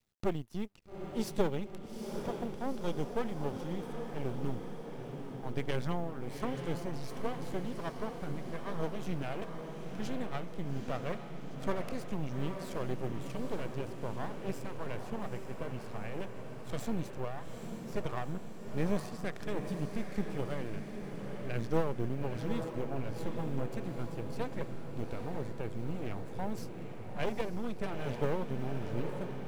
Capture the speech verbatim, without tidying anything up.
politique, historique, pour comprendre de quoi l'humour juif est le nom. En dégageant le sens de ces histoires, ce livre apporte un éclairage original, plus général qu'il n'y paraît, sur la question juive, sur l'évolution de la diaspora et sa relation avec l'État d'Israël, sur son histoire, ses drames, mais aussi sa créativité culturelle. L'âge d'or de l'humour juif durant la seconde moitié du vingtième siècle, notamment aux États-Unis et en France, a également été un âge d'or du monde juif,